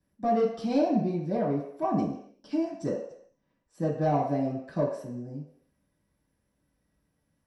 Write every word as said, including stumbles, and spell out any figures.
"But it can be very funny, can't it?" said Belvane coaxingly.